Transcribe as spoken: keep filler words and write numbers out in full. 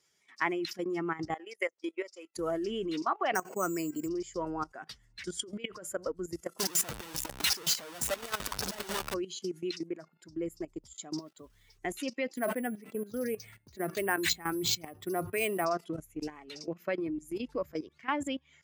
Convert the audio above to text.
anaifanyia maandalizi, asijua ataitoa lini. Mambo yanakuwa mengi, ni mwisho wa mwaka. Tusubiri kwa sababu zitakuwa surprise za kutosha. Wasanii watakubali mwaka uishi vipi bila kutubless na kitu cha moto. Na sisi pia tunapenda muziki mzuri, tunapenda amsha amsha, tunapenda watu wasilale, wafanye muziki, wafanye kazi,